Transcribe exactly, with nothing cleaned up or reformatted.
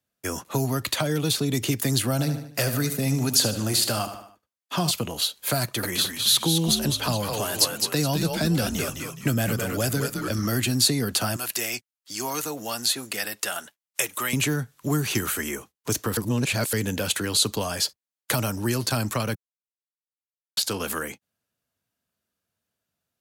who work tirelessly to keep things running, everything would suddenly stop. Hospitals, factories, schools, and power plants, they all depend on you. No matter the weather, emergency, or time of day, you're the ones who get it done. At Grainger, we're here for you with professional half-rate industrial supplies. Count on real-time product delivery.